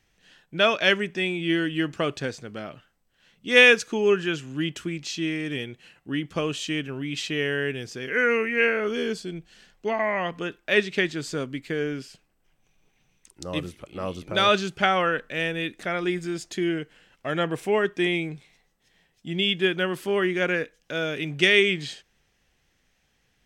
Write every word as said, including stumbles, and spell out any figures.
Know everything you're you're protesting about. Yeah, it's cool to just retweet shit and repost shit and reshare it and say, oh yeah, this and blah. But educate yourself, because knowledge, if, is, knowledge is power. Knowledge is power, and it kind of leads us to our number four thing. You need to number four. You gotta uh, engage